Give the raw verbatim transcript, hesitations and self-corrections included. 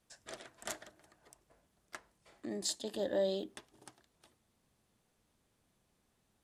and stick it right